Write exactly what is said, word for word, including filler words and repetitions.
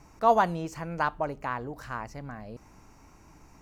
ก็วันนี้ฉันรับบริการลูกค้าใช่ไหม